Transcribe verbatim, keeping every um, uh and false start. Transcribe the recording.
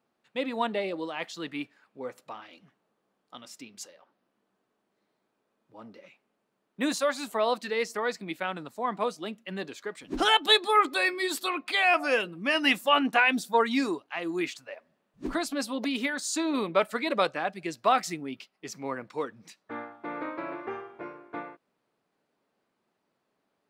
Maybe one day it will actually be worth buying on a Steam sale. One day. News sources for all of today's stories can be found in the forum post linked in the description. Happy birthday, Mister Kevin! Many fun times for you, I wished them. Christmas will be here soon, but forget about that because Boxing Week is more important.